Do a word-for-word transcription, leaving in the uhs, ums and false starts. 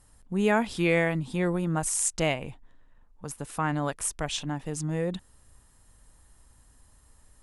"We are here, and here we must stay," was the final expression of his mood.